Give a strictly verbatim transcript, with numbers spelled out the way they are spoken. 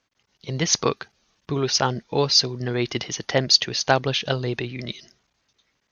In this book, Bulusan also narrated his attempts to establish a labor union.